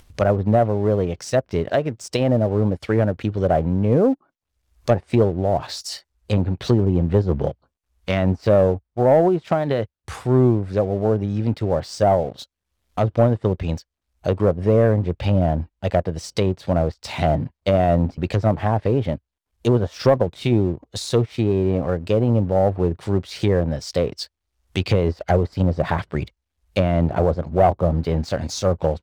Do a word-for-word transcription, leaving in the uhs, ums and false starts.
but I was never really accepted. I could stand in a room with three hundred people that I knew, but feel lost and completely invisible. And so we're always trying to prove that we're worthy even to ourselves. I was born in the Philippines. I grew up there in Japan. I got to the States when I was ten. And because I'm half Asian, it was a struggle too, associating or getting involved with groups here in the States because I was seen as a half-breed and I wasn't welcomed in certain circles.